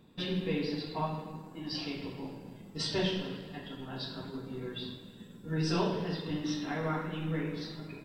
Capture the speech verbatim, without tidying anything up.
phase is often inescapable, especially after the last couple of years. The result has been skyrocketing rates of